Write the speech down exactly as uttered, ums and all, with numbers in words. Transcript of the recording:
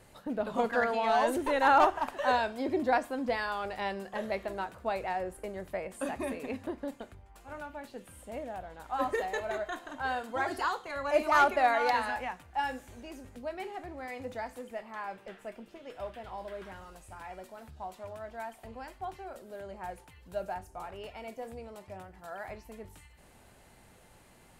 the, the hooker, hooker ones, you know. um, you can dress them down and, and make them not quite as in-your-face sexy. I don't know if I should say that or not. Oh, I'll say it, whatever. Um, we're well, actually, it's out there. Whether it's you out like there, it or not, yeah. yeah. Um, these women have been wearing the dresses that have, it's like completely open all the way down on the side. Like Gwyneth Paltrow wore a dress, and Gwyneth Paltrow literally has the best body, and it doesn't even look good on her. I just think it's